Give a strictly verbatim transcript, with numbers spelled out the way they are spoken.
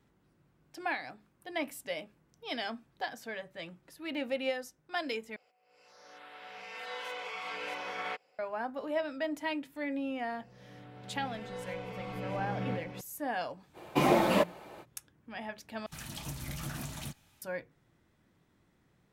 tomorrow, the next day, you know, that sort of thing. Because we do videos Monday through for a while, but we haven't been tagged for any uh, challenges or anything for a while either. So, I might have to come up with sort.